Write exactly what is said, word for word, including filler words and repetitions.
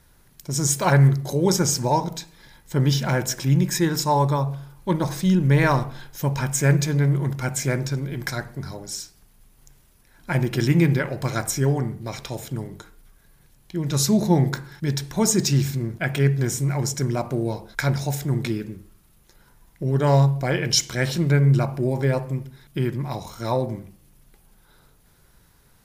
Das ist ein großes Wort für mich als Klinikseelsorger und noch viel mehr für Patientinnen und Patienten im Krankenhaus. Eine gelingende Operation macht Hoffnung. Die Untersuchung mit positiven Ergebnissen aus dem Labor kann Hoffnung geben. Oder bei entsprechenden Laborwerten eben auch Raum.